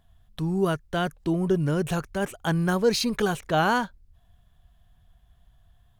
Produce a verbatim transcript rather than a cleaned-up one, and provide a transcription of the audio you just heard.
तू आत्ता तोंड न झाकताच अन्नावर शिंकलास का?